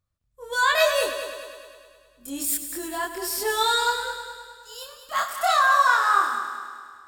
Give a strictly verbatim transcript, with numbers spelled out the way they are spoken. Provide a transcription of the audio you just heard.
ディスクラクションインパクト。